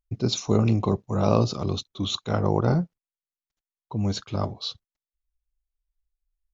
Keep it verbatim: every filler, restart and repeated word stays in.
Antes fueron incorporados a los Tuscarora como esclavos.